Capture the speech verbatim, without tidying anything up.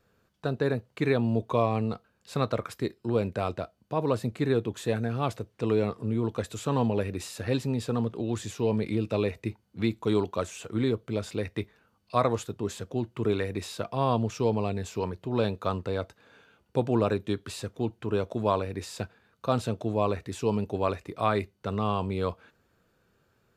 Tämän teidän kirjan mukaan, sanatarkasti luen täältä, Paavolaisen kirjoituksia ja hänen haastatteluja on julkaistu sanomalehdissä Helsingin Sanomat, Uusi Suomi, Iltalehti, viikkojulkaisussa Ylioppilaslehti, arvostetuissa kulttuurilehdissä Aamu, Suomalainen Suomi, Tulenkantajat, populaarityyppisissä kulttuuri- ja kuvalehdissä Kansankuvalehti, Suomen Kuvalehti, Aitta, Naamio.